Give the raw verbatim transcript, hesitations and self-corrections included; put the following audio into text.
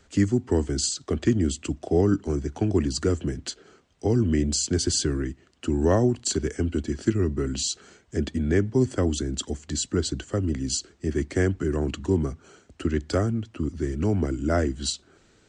Kivu Province continues to call on the Congolese government all means necessary to rout the M twenty-three rebels and enable thousands of displaced families in the camp around Goma to return to their normal lives.